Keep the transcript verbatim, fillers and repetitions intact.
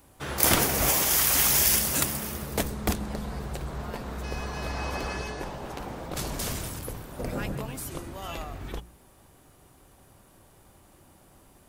太講笑啊！